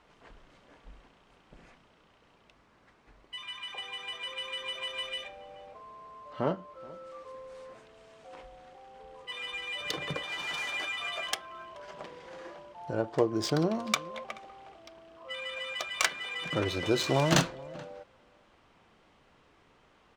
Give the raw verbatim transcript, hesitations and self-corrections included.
Huh? Did I plug this in wrong? Or is it this line?